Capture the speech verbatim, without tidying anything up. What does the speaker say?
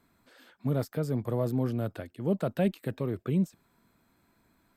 Мы рассказываем про возможные атаки. Вот атаки, которые, в принципе,